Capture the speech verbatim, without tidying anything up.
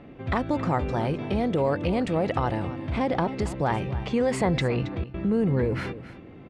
Apple CarPlay and or Android Auto, head-up display, keyless entry, moonroof.